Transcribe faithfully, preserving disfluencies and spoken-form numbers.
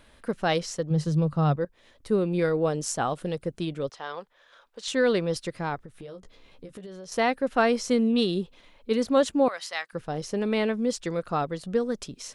"Sacrifice," said Missus Micawber, "to immure one's self in a cathedral town. But surely, Mister Copperfield, if it is a sacrifice in me, it is much more a sacrifice in a man of Mister Micawber's abilities."